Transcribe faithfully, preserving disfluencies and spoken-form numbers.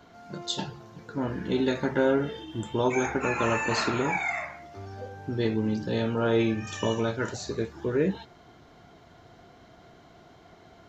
আচ্ছা, এখন এই লেখাটার ব্লগ লেখাটার কালারটা ছিল বেগুনি, তাই আমরা এই ব্লগ লেখাটা সিলেক্ট করে